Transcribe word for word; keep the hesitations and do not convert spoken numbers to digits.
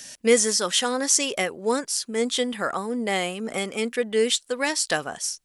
Missus O'Shaughnessy at once mentioned her own name and introduced the rest of us.